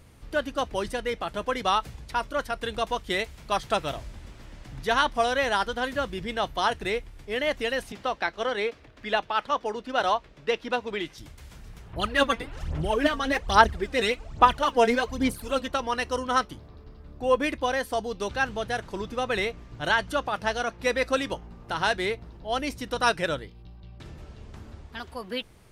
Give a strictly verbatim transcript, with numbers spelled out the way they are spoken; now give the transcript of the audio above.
अत्यधिक पैसा दे पाठ पढ़ा छात्र छात्री पक्षे कष्टकर, जहा फल राजधानी विभिन्न पार्क रे एणे तेणे शीत काकर रे पिला पाठ पढ़ुथिबार देखिबाकू मिलिछि। अन्यपटे महिला माने पार्क भितरे पाठ पढ़िबाकू भी सुरक्षित मने करू नाहांती। कोविड परे सबु दुकान बजार खोलुथिबा बेले राज्य पाठागार केबे खोलिबो ताहा बे अनिश्चितता घेर रे। कोविड